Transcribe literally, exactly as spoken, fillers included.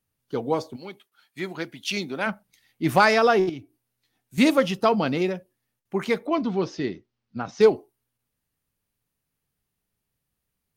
que eu gosto muito, vivo repetindo, né? E vai ela aí. Viva de tal maneira, porque quando você nasceu,